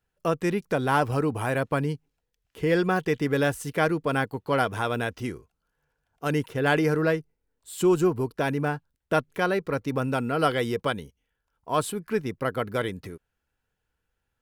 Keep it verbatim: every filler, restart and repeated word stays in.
अतिरिक्त लाभहरू भएर पनि, खेलमा त्यतिबेला सिकारूपनाको कडा भावना थियो अनि खेलाडीहरूलाई सोझो भुक्तानीमा तत्कालै प्रतिबन्ध नलगाइए पनि अस्वीकृति प्रकट गरिन्थ्यो।